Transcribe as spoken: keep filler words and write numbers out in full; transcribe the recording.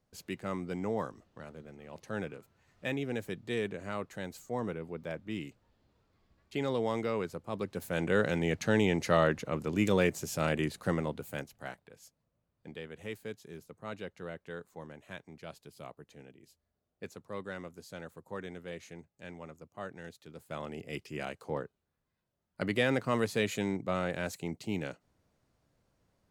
It's become the norm rather than the alternative. And even if it did, how transformative would that be? Tina Luongo is a public defender and the attorney in charge of the Legal Aid Society's criminal defense practice. And David Hayfitz is the project director for Manhattan Justice Opportunities. It's a program of the Center for Court Innovation and one of the partners to the Felony A T I Court. I began the conversation by asking Tina,